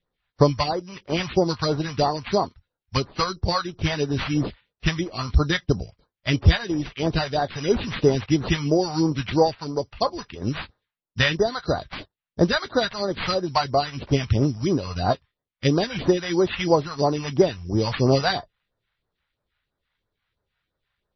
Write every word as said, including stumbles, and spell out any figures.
from Biden and former President Donald Trump. But third-party candidacies can be unpredictable. And Kennedy's anti-vaccination stance gives him more room to draw from Republicans than Democrats. And Democrats aren't excited by Biden's campaign. We know that. And many say they wish he wasn't running again. We also know that.